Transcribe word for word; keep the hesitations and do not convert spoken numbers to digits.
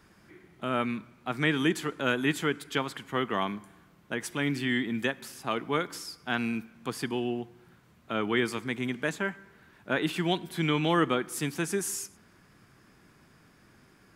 Um, I've made a liter uh, literate JavaScript program that explains to you in depth how it works and possible uh, ways of making it better. Uh, if you want to know more about synthesis,